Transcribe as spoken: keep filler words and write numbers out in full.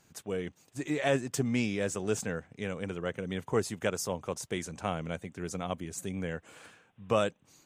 It's way, as, to me, as a listener, you know, into the record. I mean, of course, you've got a song called Space and Time, and I think there is an obvious thing there. But